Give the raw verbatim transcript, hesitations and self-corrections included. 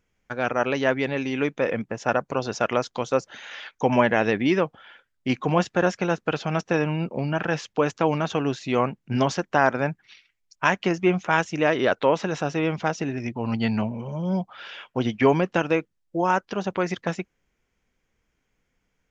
agarrarle ya bien el hilo y pe- empezar a procesar las cosas como era debido. ¿Y cómo esperas que las personas te den un- una respuesta, una solución, no se tarden? Ay, que es bien fácil, ay, y a todos se les hace bien fácil. Y le digo, oye, no, oye, yo me tardé cuatro, se puede decir casi